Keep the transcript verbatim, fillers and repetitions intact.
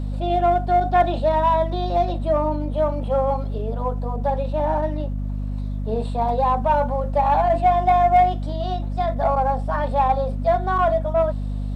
Siroto darshali, jom jom jom, iroto darshali. Ishaya babuta, shala vai kitsa, dora sa shalis, janor klos.